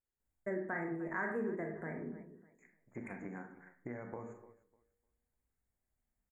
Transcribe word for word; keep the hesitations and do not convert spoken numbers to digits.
चल पाएंगे, आगे निकल पाएंगे। जी हाँ, जी हाँ, यह बहुत